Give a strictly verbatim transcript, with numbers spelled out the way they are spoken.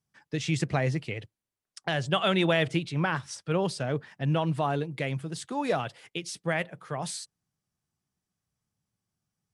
that she used to play as a kid as not only a way of teaching maths, but also a non-violent game for the schoolyard. It spread across